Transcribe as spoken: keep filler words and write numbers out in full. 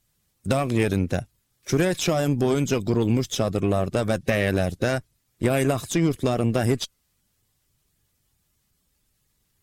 Dağ yerində, Kürək çayın boyunca qurulmuş çadırlarda və dəyələrdə, yaylaqçı yurtlarında heç